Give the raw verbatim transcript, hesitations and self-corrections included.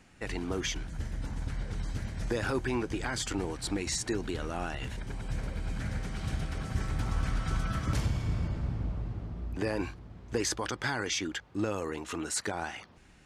Set in motion. They're hoping that the astronauts may still be alive. Then, they spot a parachute lowering from the sky.